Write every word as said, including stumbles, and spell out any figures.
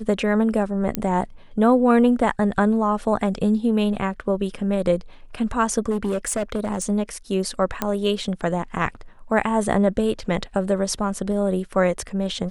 the German government that no warning that an unlawful and inhumane act will be committed can possibly be accepted as an excuse or palliation for that act, or as an abatement of the responsibility for its commission.